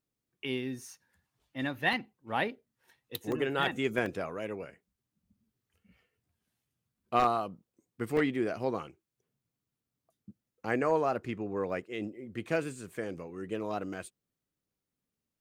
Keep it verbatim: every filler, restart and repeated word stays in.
is an event, right? It's We're going to knock the event out right away. Uh, before you do that, hold on. I know a lot of people were like, in because this is a fan vote, we were getting a lot of messages.